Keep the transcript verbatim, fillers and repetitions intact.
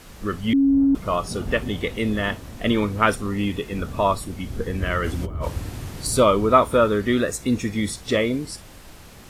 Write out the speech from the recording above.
review podcast, so definitely get in there. Anyone who has reviewed it in the past will be put in there as well. So without further ado, let's introduce James.